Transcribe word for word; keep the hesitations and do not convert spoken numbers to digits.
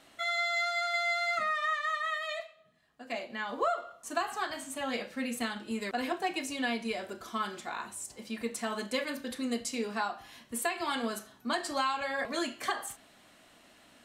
Okay, now, woo! So that's not necessarily a pretty sound either, but I hope that gives you an idea of the contrast. If you could tell the difference between the two, how the second one was much louder, really cuts